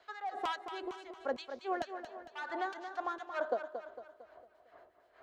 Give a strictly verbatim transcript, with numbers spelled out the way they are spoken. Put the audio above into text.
സാധ്യതയെക്കുറിച്ച് പ്രതീക്ഷയുള്ള പതിനഞ്ച് ശതമാനം പേർക്ക്